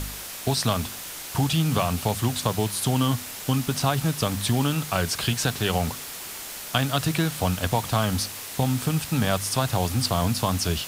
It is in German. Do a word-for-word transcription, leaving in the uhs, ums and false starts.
Russland. Putin warnt vor Flugverbotszone und bezeichnet Sanktionen als Kriegserklärung. Ein Artikel von Epoch Times vom fünften März zweitausendzweiundzwanzig.